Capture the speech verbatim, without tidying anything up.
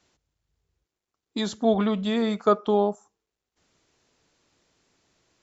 испуг людей и котов